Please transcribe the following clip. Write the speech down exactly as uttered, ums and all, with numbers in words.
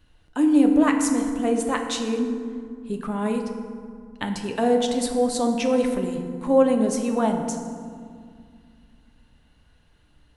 "Only a blacksmith plays that tune," he cried, and he urged his horse on joyfully, calling as he went.